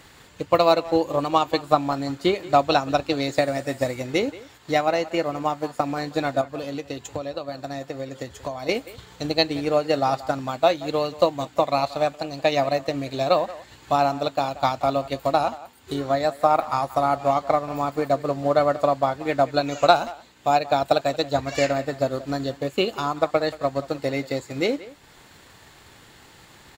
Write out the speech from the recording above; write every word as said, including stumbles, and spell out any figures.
ఇప్పటి వరకు రుణమాఫీకి సంబంధించి డబ్బులు అందరికీ వేసేయడం అయితే జరిగింది. ఎవరైతే రుణమాఫీకి సంబంధించిన డబ్బులు వెళ్ళి తెచ్చుకోలేదో వెంటనే అయితే వెళ్ళి తెచ్చుకోవాలి. ఎందుకంటే ఈ రోజే లాస్ట్ అనమాట. ఈ రోజుతో మొత్తం రాష్ట్ర వ్యాప్తంగా ఇంకా ఎవరైతే మిగిలారో వారందరి ఖాతాలోకి కూడా ఈ వైఎస్ఆర్ ఆసరా డ్వాక్రా రుణమాఫీ డబ్బులు మూడో విడతలో భాగంగా డబ్బులన్నీ కూడా వారి ఖాతాలకు అయితే జమ చేయడం అయితే జరుగుతుందని చెప్పేసి ఆంధ్రప్రదేశ్ ప్రభుత్వం తెలియజేసింది.